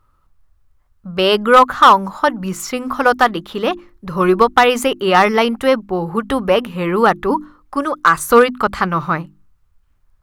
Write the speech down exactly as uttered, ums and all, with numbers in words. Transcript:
বেগ ৰখা অংশত বিশৃংখলতা দেখিলে ধৰিব পাৰি যে এয়াৰলাইনটোৱে বহুতো বেগ হেৰুওৱাটো কোনো আচৰিত কথা নহয়।